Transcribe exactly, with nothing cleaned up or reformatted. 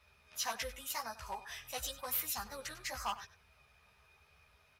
乔治低下了头，在经过思想斗争之后，